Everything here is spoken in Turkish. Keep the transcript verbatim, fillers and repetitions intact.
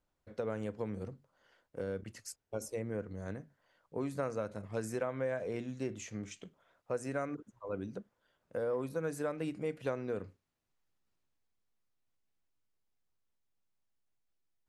da ben yapamıyorum. Ee, bir tık ben sevmiyorum yani. O yüzden zaten Haziran veya Eylül diye düşünmüştüm. Haziran'da alabildim. Ee, o yüzden Haziran'da gitmeyi planlıyorum.